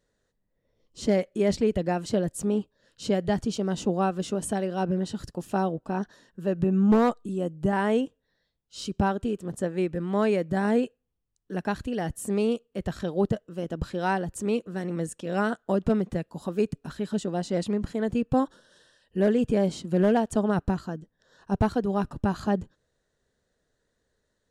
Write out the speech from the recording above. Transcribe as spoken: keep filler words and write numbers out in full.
שיש לי את הגב של עצמי, שידעתי שמשהו רע ושהוא עשה לי רע במשך תקופה ארוכה, ובמו ידיי שיפרתי את מצבי, במו ידיי לקחתי לעצמי את החירות ואת הבחירה על עצמי, ואני מזכירה עוד פעם את הכוכבית הכי חשובה שיש מבחינתי פה, לא להתייאש ולא לעצור מהפחד. הפחד הוא רק פחד.